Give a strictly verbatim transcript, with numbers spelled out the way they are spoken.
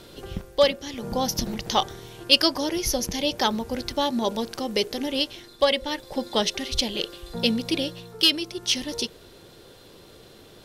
परिवार लोक असमर्थ। एक घरोई संस्थार काम करुवा मोहम्मद को वेतन रे परिवार खूब कष्ट चले। एमिति रे केमिति झीर